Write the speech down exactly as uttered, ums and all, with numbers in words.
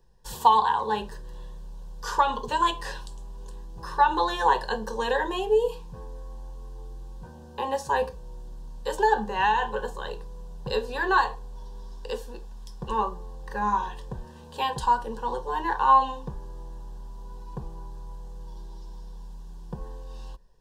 fall out, like crumble. They're like crumbly, like a glitter maybe. And it's like, it's not bad, but it's like, if you're not, if, oh God, can't talk and put on lip liner. Um,